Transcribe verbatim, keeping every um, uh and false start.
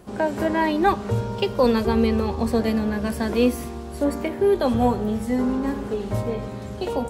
ぐらいの結構長めのお袖の長さです。そしてフードも二重になっていて結構